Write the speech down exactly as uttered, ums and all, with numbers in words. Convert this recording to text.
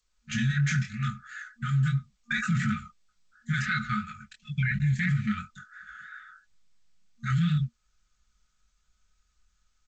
直接制停了，然后就飞出去了，因为太快了，超过人就飞出去了。然后